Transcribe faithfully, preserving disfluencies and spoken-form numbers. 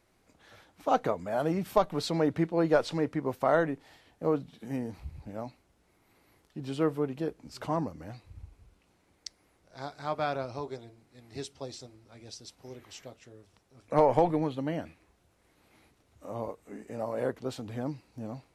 Fuck him, man. He fucked with so many people. He got so many people fired. He, it was, he, you know, he deserved what he get. It's karma, man. How about uh, Hogan and, and his place in, I guess, this political structure? Of, of oh, Hogan was the man. Uh, you know, Eric listened to him, you know.